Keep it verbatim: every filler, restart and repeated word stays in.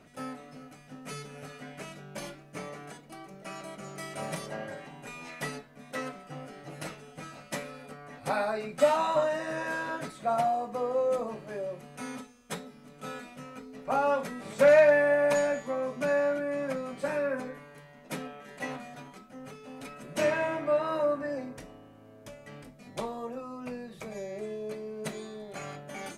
How you going, Scarboroughville? Paul said, Rosemary Town. Remember me, one who lives there.